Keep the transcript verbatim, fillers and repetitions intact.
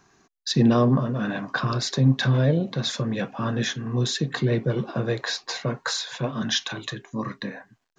Sie nahm an einem Casting teil, das vom japanischen Musiklabel Avex Trax veranstaltet wurde.